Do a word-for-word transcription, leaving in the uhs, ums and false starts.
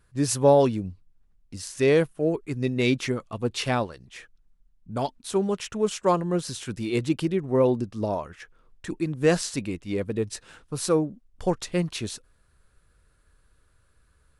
This volume is therefore in the nature of a challenge, not so much to astronomers as to the educated world at large, to investigate the evidence for so portentous